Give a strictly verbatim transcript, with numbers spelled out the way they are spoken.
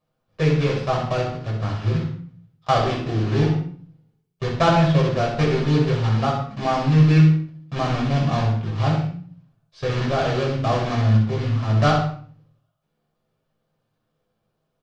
Tegiat sampai kita tahir kawi ulu kita nih surga teh dulu dihendak memilih menemun Allah Tuhan sehingga ewen tahu mengumpul hadap